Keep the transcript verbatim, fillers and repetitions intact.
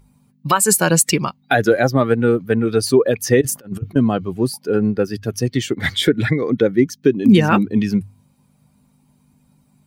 Was ist da das Thema? Also erstmal, wenn du, wenn du das so erzählst, dann wird mir mal bewusst, dass ich tatsächlich schon ganz schön lange unterwegs bin in, ja. diesem, in diesem